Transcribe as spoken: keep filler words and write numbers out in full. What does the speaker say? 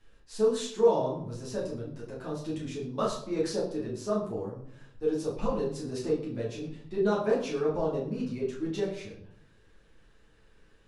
So strong was the sentiment that the Constitution must be accepted in some form that its opponents in the state convention did not venture upon immediate rejection.